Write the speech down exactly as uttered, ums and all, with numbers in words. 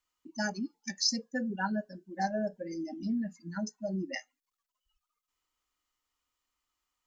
solitari, excepte durant la temporada d'aparellament a finals de l'hivern.